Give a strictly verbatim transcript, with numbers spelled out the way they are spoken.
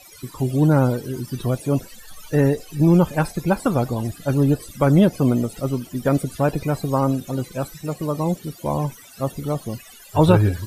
die Corona-Situation, äh, nur noch erste Klasse-Waggons. Also jetzt bei mir zumindest. Also die ganze zweite Klasse waren alles erste Klasse-Waggons, das war erste Klasse. Außer,